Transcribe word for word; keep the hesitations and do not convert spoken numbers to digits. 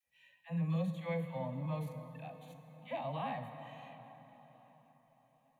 and the most joyful and the most, uh, yeah, alive.